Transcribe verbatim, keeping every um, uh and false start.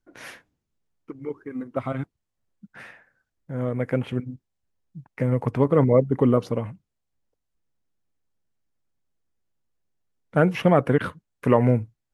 مخي الامتحان. آه، انا كانش من... كان كنت بكره المواد دي كلها بصراحه. عندي مشكله مع التاريخ في العموم.